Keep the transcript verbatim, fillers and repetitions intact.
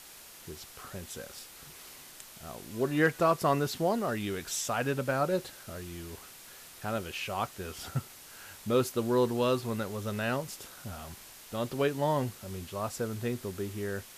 his princess. Uh, what are your thoughts on this one? Are you excited about it? Are you kind of as shocked as most of the world was when it was announced? Um, don't have to wait long. I mean, July seventeenth will be here